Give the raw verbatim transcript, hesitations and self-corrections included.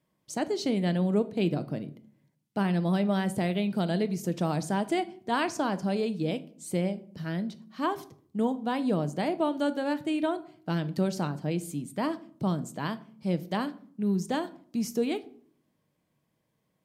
سطح شنیدن اون رو پیدا کنید. برنامه‌های ما از طریق این کانال بیست و چهار ساعته در ساعت‌های یک، سه، پنج، هفت، نه و یازده بامداد به وقت ایران و همینطور ساعت‌های سیزده، پانزده، هفده، نوزده، بیست و یک